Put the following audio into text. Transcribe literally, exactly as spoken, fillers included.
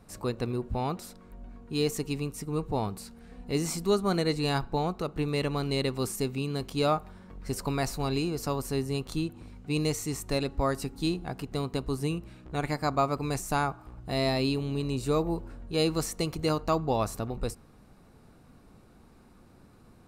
cinquenta mil pontos. E esse aqui vinte e cinco mil pontos. Existem duas maneiras de ganhar ponto. A primeira maneira é você vindo aqui, ó. Vocês começam ali, é só vocês virem aqui, vir nesses teleporte aqui. Aqui tem um tempozinho. Na hora que acabar vai começar é, aí um mini jogo. E aí você tem que derrotar o boss, tá bom, pessoal?